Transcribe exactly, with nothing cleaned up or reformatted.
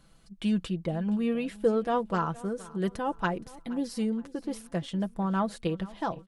Duty done, we refilled our glasses, lit our pipes, and resumed the discussion upon our state of health.